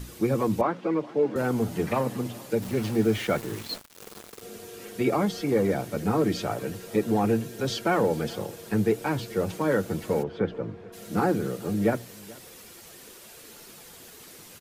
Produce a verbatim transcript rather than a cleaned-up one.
we have embarked on a program of development that gives me the shudders. The R C A F had now decided it wanted the Sparrow missile and the Astra fire control system. Neither of them yet